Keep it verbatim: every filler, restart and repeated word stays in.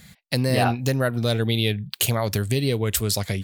And then, yeah. then Red Letter Media came out with their video, which was like a